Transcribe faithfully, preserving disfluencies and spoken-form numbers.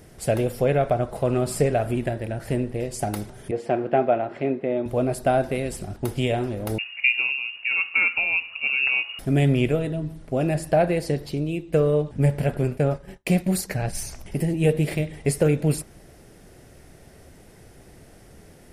Salí fuera para conocer la vida de la gente. Salud. Yo saludaba a la gente, buenas tardes, un día. Me miró y dijo, buenas tardes, el chinito. Me preguntó, ¿qué buscas? Entonces yo dije, estoy buscando.